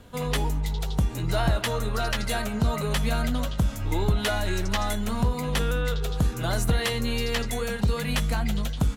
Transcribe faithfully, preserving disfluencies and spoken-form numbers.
Daia por vrat vidjani mnogo piano Hola hermano Nas traenie Puerto Ricano